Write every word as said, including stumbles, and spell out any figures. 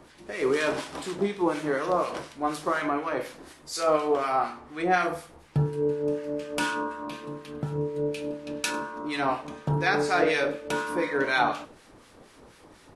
Hey, we have two people in here. Hello. One's probably my wife. So, uh, we have, you know, that's how you figure it out.